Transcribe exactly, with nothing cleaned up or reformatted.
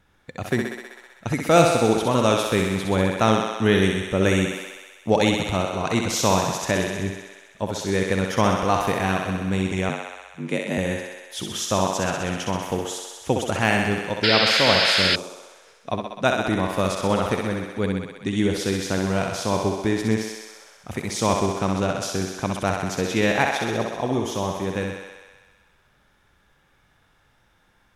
I think I think first of all, it's one of those things where don't really believe what either per, like either side is telling you. Obviously, they're going to try and bluff it out in the media and get their sort of starts out there and try and force force the hand of, of the other side. So um, that would be my first comment. I think when when the U F C say we're out of Cyborg business, I think if Cyborg comes out and says, comes back and says, yeah, actually, I, I will sign for you then.